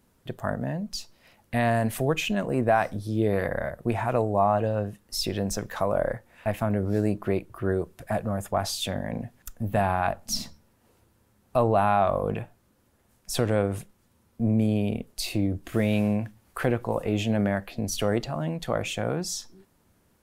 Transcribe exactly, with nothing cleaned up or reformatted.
department. And fortunately that year, we had a lot of students of color. I found a really great group at Northwestern that allowed sort of me to bring critical Asian American storytelling to our shows.